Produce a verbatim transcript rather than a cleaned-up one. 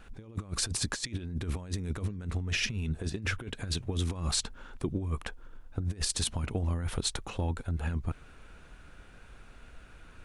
The oligarchs had succeeded in devising a governmental machine as intricate as it was vast that worked, and this despite all our efforts to clog and hamper.